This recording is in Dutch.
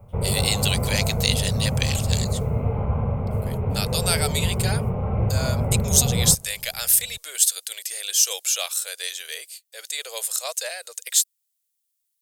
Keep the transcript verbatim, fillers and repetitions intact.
indrukwekkend in zijn nep-echtheid. Okay. Nou, dan naar Amerika. Uh, ik moest als eerste denken aan filibusteren toen ik die hele soap zag uh, deze week. We hebben het eerder over gehad, hè? Dat ex-